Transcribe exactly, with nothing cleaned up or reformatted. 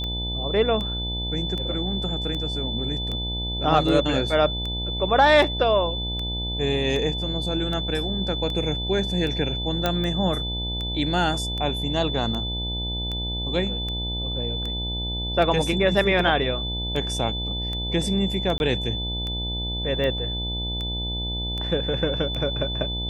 Vamos a abrirlo. veinte preguntas a treinta segundos, listo. Ah, pero, pero, pero, ¿cómo era esto? Eh, esto nos sale una pregunta, cuatro respuestas y el que responda mejor y más al final gana. ¿Ok? Ok, ok. O sea, como quien quiere ser millonario. Exacto. ¿Qué significa brete? Pedete.